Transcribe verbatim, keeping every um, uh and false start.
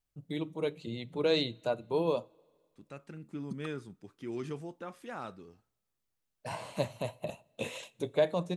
Tranquilo por aqui. E por aí, tá de boa? Tu tá tranquilo mesmo? Porque hoje eu vou ter afiado. Tu quer continuar?